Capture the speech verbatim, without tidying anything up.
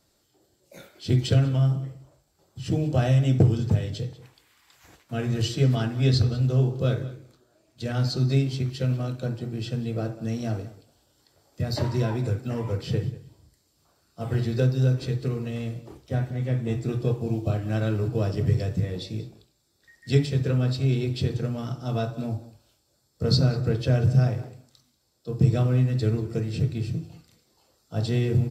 શિક્ષણમાં શું પાયાની ભૂલ થાય છે? મારી દ્રષ્ટિએ માનવીય સંબંધો ઉપર જ્યાં સુધી શિક્ષણમાં કન્ટ્રીબ્યુશનની વાત નહીં આવે ત્યાં સુધી આવી ઘટનાઓ ઘટશે. આપણે જુદા જુદા ક્ષેત્રોને ક્યાંક ને ક્યાંક નેતૃત્વ પૂરું પાડનારા લોકો આજે ભેગા થયા છીએ. જે ક્ષેત્રમાં છીએ એ ક્ષેત્રમાં આ વાતનો પ્રસાર પ્રચાર થાય તો ભેગા મળીને જરૂર કરી શકીશું. આજે હું